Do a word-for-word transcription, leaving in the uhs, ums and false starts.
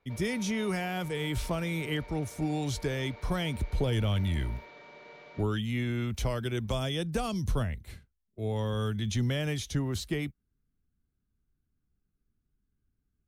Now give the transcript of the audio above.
Did you have a funny April Fool's Day prank played on you? Were you targeted by a dumb prank? Or did you manage to escape